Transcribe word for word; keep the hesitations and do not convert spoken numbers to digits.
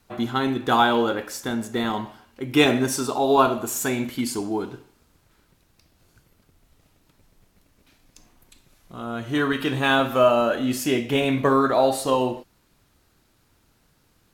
behind the dial that extends down. Again, this is all out of the same piece of wood. Uh, here we can have, uh, you see a game bird also